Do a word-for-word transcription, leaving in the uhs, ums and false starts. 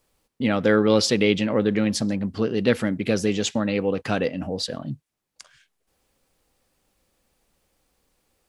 you know, they're a real estate agent or they're doing something completely different because they just weren't able to cut it in wholesaling.